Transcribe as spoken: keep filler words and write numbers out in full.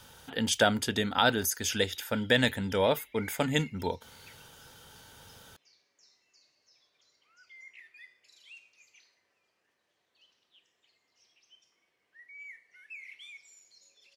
entstammte dem Adelsgeschlecht von Benekendorff und von Hindenburg.